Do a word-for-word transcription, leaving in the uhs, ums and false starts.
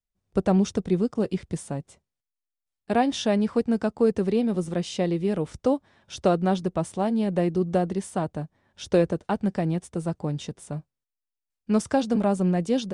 потому что привыкла их писать. Раньше они хоть на какое-то время возвращали веру в то, что однажды послания дойдут до адресата, что этот ад наконец-то закончится. Но с каждым разом надежда